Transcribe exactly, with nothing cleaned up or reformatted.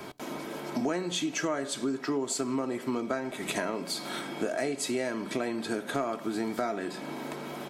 When she tried to withdraw some money from a bank account, the A T M claimed her card was invalid.